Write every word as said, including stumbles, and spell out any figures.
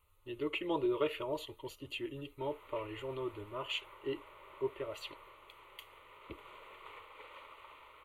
Les documents de référence sont constitués uniquement par les journaux de marche et opération.